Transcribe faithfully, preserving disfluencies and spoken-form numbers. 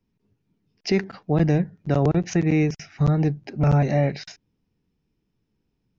Check whether the website is funded by ads.